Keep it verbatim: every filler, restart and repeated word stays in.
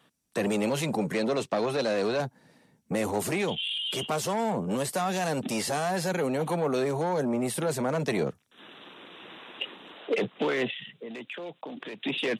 terminemos incumpliendo los pagos de la deuda, me dejó frío. ¿Qué pasó? ¿No estaba garantizada esa reunión como lo dijo el ministro la semana anterior? Eh, pues el hecho concreto y cierto